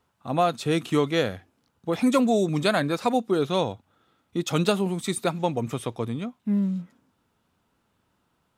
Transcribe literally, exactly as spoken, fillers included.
아마 제 기억에 뭐 행정부 문제는 아닌데 사법부에서 이 전자소송 시스템 한번 멈췄었거든요. 음.